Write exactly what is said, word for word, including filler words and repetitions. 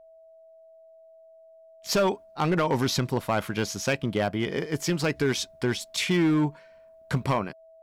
So I'm going to oversimplify for just a second, Gabby. It, it seems like there's there's two components.